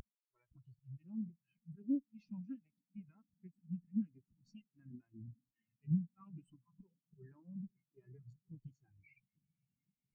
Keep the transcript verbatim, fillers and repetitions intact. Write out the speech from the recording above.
Voilà trois questions des langues. Nous avons échangé avec Eva, petite détenue avec français en Allemagne. Elle nous parle de son rapport aux langues et à leur apprentissage.